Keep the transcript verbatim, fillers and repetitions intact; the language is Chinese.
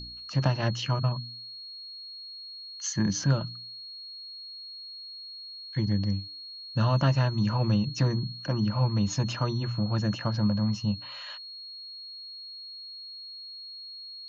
就大家挑到紫色，对对对。然后大家以后每就以后每次挑衣服或者挑什么东西，